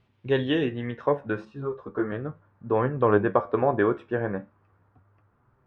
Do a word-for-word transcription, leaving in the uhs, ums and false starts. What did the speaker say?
Gallier est limitrophe de six autres communes, dont une dans le département des Hautes-Pyrénées.